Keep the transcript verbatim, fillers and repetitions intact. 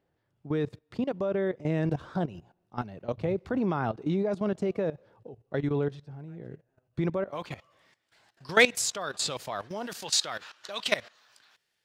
with peanut butter and honey on it, okay? Pretty mild. You guys want to take a, oh, are you allergic to honey or peanut butter? Okay. Great start so far. Wonderful start. Okay.